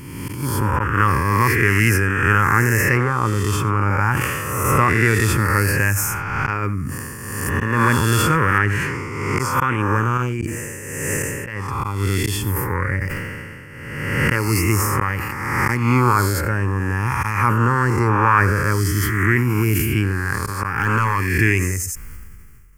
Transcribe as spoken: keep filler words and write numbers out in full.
no, not a reason. You know, I'm gonna say yeah, I'll audition when I'm back. Started the audition process, um, and then went on the show. And I, it's funny when I said I would audition for it. There was this like, I knew I was going on there. I have no idea why, but there was this really weird feeling that I was like, I know I'm doing this.